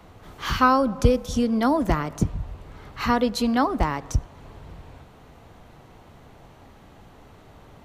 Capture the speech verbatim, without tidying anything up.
How did you know that? How did you know that?